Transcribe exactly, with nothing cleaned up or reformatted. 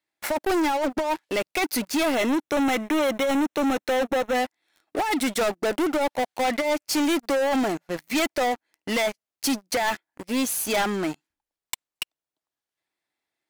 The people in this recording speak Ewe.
Afɔku nyawo gbɔ le Ketu dziehe nutome ɖoe ɖe nutometɔwo gbɔ be woadzudzɔ gbeɖuɖɔ kɔkɔ ɖe tsilidowo me vevietɔ le tsidzaɣi sia me.